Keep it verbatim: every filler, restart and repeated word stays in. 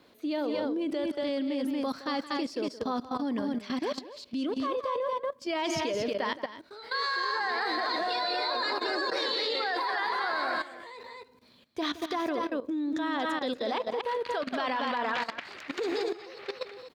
سیاه مداد قرمز با خط کش و پاک کن و تراش بیرون پریدن و جشن گرفتن. دفتر رو اونقدر قلقلک دادن تا برم برم.